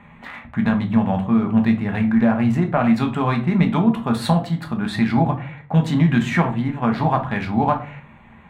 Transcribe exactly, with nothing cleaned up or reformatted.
Plus d'un million d'entre eux ont été régularisés par les autorités, mais d'autres, sans titre de séjour, continuent de survivre jour après jour.